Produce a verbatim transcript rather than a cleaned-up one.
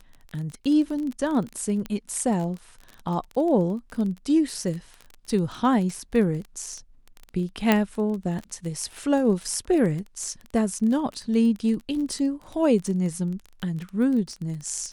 and even dancing itself are all conducive to high spirits. Be careful that this flow of spirits does not lead you into hoydenism and rudeness.